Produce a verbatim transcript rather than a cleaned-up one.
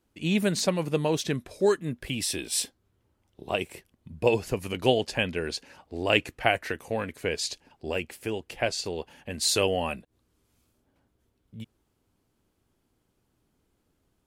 even some of the most important pieces, like both of the goaltenders, like Patrick Hornqvist, like Phil Kessel, and so on.